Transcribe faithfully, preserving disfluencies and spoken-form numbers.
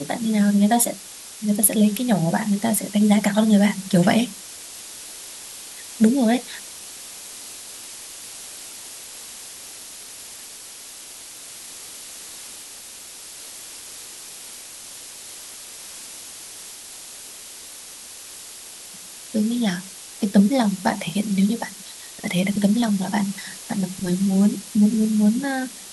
bạn như nào thì người ta sẽ người ta sẽ lấy cái nhỏ của bạn, người ta sẽ đánh giá cao hơn người bạn, kiểu vậy. Đúng rồi đấy. Đúng như là cái tấm lòng bạn thể hiện, nếu như bạn bạn thể hiện được cái tấm lòng là bạn bạn là người muốn muốn muốn muốn uh,